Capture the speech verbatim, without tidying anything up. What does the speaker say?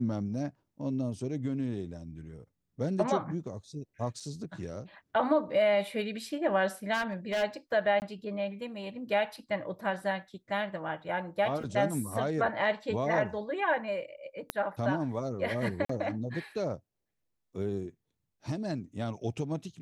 bilmem ne. Ondan sonra gönül eğlendiriyor. Bence çok Ama büyük haksız, haksızlık ya. Ama e, şöyle bir şey de var Selami, birazcık da bence genellemeyelim, gerçekten o tarz erkekler de var yani, Var gerçekten canım, hayır. sırtlan erkekler Var. dolu yani etrafta. Tamam, var var var, anladık da e, hemen yani otomatik